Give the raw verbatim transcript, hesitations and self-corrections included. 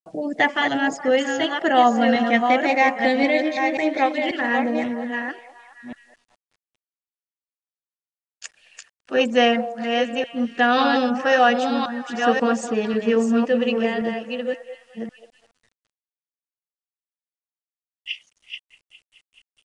por estar falando as coisas sem prova, né? Que até pegar a câmera a gente não tem prova de nada, né? Pois é, então foi ótimo o seu conselho, viu? Muito obrigada.